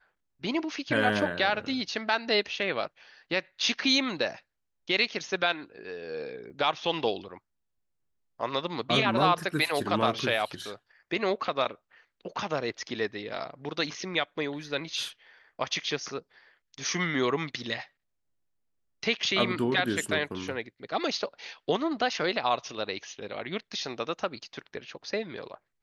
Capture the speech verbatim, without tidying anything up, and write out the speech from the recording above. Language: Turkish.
Beni bu fikirler çok He. gerdiği için bende hep şey var. Ya çıkayım da. Gerekirse ben e, garson da olurum. Anladın mı? Bir Abi yerde artık mantıklı beni o fikir, kadar makul şey fikir. yaptı. Beni o kadar o kadar etkiledi ya. Burada isim yapmayı o yüzden hiç açıkçası düşünmüyorum bile. Tek Abi şeyim doğru diyorsun gerçekten o yurt konuda. dışına gitmek. Ama işte onun da şöyle artıları eksileri var. Yurt dışında da tabii ki Türkleri çok sevmiyorlar.